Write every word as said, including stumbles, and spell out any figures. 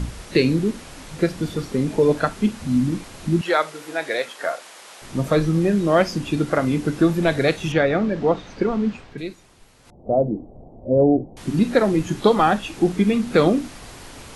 entendo o que as pessoas têm em colocar pepino no diabo do vinagrete, cara. Não faz o menor sentido pra mim, porque o vinagrete já é um negócio extremamente fresco, sabe? É o, literalmente o tomate, o pimentão